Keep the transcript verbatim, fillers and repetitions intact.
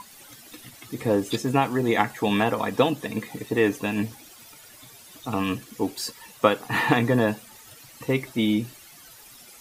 because this is not really actual metal, I don't think. If it is, then, um, oops. But I'm gonna take the